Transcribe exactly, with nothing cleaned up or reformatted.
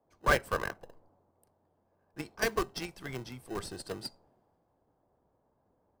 right from Apple. The iBook G three and G four systems